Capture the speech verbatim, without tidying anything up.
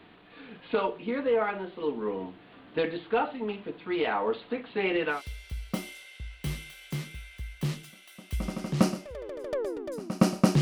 So here they are in this little room. They're discussing me for three hours, fixated on...